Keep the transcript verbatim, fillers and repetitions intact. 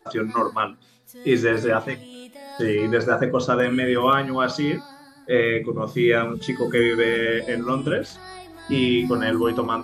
normal. Y desde hace, sí, desde hace cosa de medio año o así, eh, conocí a un chico que vive en Londres y con él voy tomando